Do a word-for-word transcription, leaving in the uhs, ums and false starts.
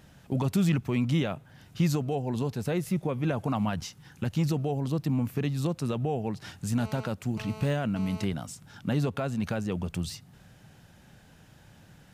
Ugatuzi ulipoingia, hizo borehole zote sasa si kwa vile hakuna maji, lakini hizo borehole zote, mfereji zote za boreholes zinataka tu repair na maintenance, na hizo kazi ni kazi ya ugatuzi.